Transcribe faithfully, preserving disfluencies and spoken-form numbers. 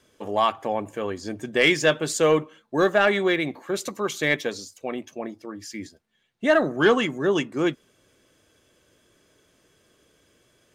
of Locked On Phillies. In today's episode, we're evaluating Cristopher Sanchez's twenty twenty-three season. He had a really, really good